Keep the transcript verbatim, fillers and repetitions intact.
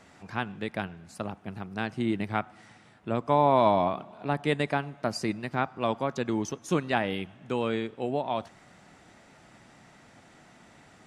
ท่านด้วยกันสลับกันทำหน้าที่นะครับแล้วก็หลักเกณฑ์ในการตัดสินนะครับเราก็จะดูส่วนใหญ่โดย overall